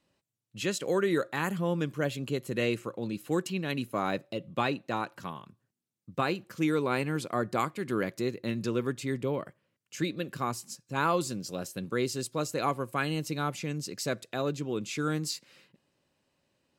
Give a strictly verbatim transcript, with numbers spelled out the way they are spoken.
Just order your at-home impression kit today for only fourteen ninety-five dollars at Byte dot com. Byte clear liners are doctor-directed and delivered to your door. Treatment costs thousands less than braces, plus they offer financing options, accept eligible insurance.